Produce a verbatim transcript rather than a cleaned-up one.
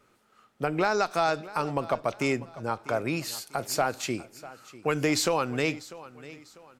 Naglalakad ang magkapatid na Charis at Sachi when they saw a naked